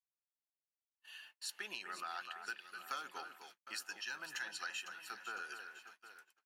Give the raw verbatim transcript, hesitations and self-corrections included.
Spinney remarked that Vogel is the German translation for bird.